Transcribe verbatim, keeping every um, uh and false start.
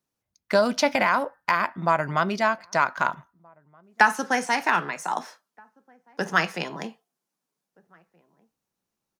Go check it out at modern mommy doc dot com. That's the place I found myself with my family.